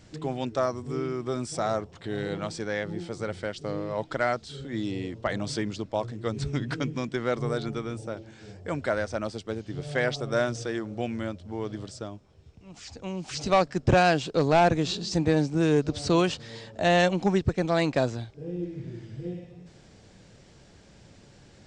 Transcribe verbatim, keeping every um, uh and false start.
Com vontade de dançar, porque a nossa ideia é vir fazer a festa ao Crato e, pá, e não saímos do palco enquanto, enquanto não tiver toda a gente a dançar. É um bocado essa a nossa expectativa, festa, dança e um bom momento, boa diversão. Um festival que traz largas centenas de, de pessoas, uh, um convite para quem está lá em casa.